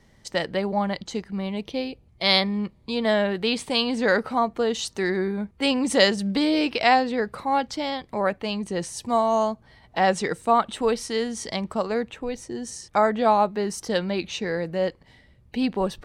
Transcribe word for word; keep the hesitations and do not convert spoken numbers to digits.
that they want it to communicate. And, you know, these things are accomplished through things as big as your content or things as small as your font choices and color choices. Our job is to make sure that people's